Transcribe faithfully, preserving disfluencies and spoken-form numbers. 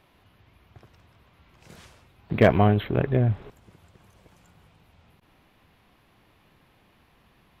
Got mines for that guy.